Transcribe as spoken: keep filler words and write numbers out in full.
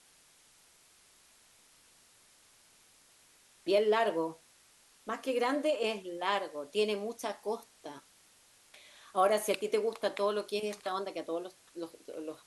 Bien largo. Más que grande es largo, tiene mucha costa. Ahora, si a ti te gusta todo lo que es esta onda, que a todos los, los- los